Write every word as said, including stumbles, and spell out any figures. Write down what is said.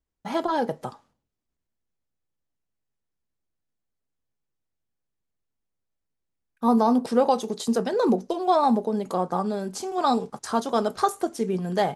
해봐야겠다. 아, 나는 그래가지고 진짜 맨날 먹던 거나 먹으니까 나는 친구랑 자주 가는 파스타 집이 있는데